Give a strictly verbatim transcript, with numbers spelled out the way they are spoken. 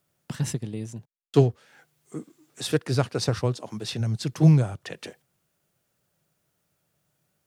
Presse gelesen. So, es wird gesagt, dass Herr Scholz auch ein bisschen damit zu tun gehabt hätte.